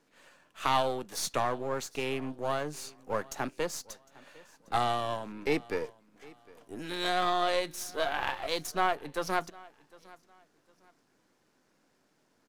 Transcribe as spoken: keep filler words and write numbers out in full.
how the Star Wars game was, or Tempest. Um, eight bit. No, it's uh, it's not. It doesn't have to.